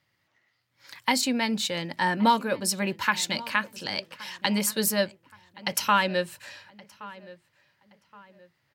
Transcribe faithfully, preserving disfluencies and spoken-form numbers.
As you mentioned, uh, Margaret was a really passionate Catholic, and this was a a time of